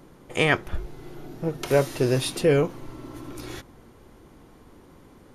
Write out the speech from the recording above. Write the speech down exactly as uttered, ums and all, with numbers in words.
amp hooked up to this too.